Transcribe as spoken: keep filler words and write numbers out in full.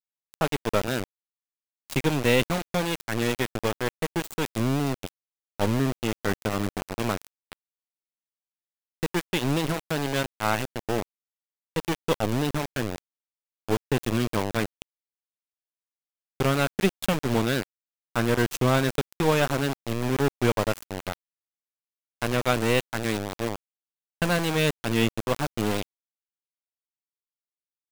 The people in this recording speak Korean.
하기보다는 지금 내 형편이 자녀에게 그것을 해줄 수 있는지 없는지 결정하는 경우가 많습니다. 해줄 수 있는 형편이면 다 해주고 해줄 수 없는 형편이면 못 해주는 경우가 있습니다. 그러나 크리스천 부모는 자녀를 주 안에서 키워야 하는 임무를 부여받았습니다. 자녀가 내 자녀이므로 하나님의 자녀이기도 하기에